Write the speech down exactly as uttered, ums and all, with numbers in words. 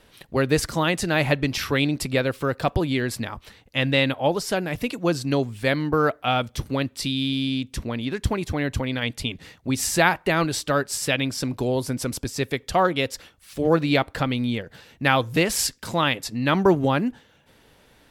where this client and I had been training together for a couple years now. And then all of a sudden, I think it was November of twenty twenty, either twenty twenty or twenty nineteen, we sat down to start setting some goals and some specific targets for the upcoming year. Now, this client, number one,